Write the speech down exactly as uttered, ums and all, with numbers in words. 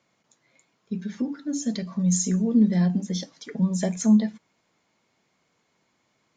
Die Befugnisse der Kommission werden sich auf die Umsetzung der